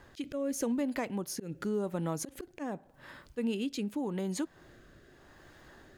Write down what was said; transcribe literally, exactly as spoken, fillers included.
Chị tôi sống bên cạnh một xưởng cưa và nó rất phức tạp. Tôi nghĩ chính phủ nên giúp